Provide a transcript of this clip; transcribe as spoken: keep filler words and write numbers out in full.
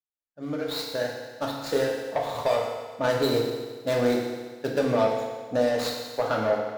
Ymrystau natur ochr mae hi newid y dymor nes gwahanol.